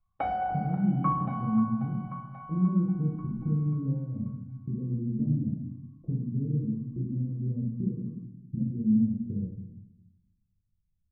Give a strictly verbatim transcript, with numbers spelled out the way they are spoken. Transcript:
Cere loyo i lobo Uganda kuom bedo i nino dwe acel me dwe me acel.